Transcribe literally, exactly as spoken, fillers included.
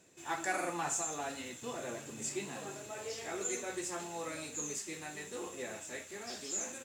akar masalahnya itu adalah kemiskinan. Kalau kita bisa mengurangi kemiskinan itu, ya saya kira juga